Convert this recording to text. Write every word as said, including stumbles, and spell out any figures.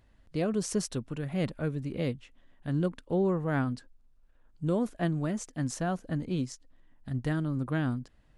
The elder sister put her head over the edge and looked all around, north and west and south and east, and down on the ground.